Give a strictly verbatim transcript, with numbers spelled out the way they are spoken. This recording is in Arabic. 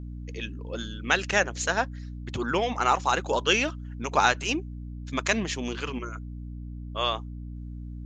ال- الملكه نفسها بتقول لهم انا ارفع عليكم قضيه انكم قاعدين في مكان مش من غير ما. اه.